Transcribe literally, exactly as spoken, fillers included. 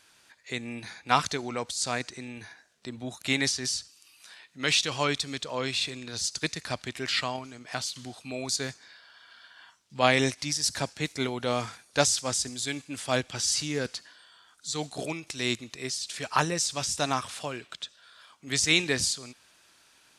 in, nach der Urlaubszeit in dem Buch Genesis. Ich möchte heute mit euch in das dritte Kapitel schauen, im ersten Buch Mose, weil dieses Kapitel oder das, was im Sündenfall passiert, so grundlegend ist für alles, was danach folgt. Und wir sehen das und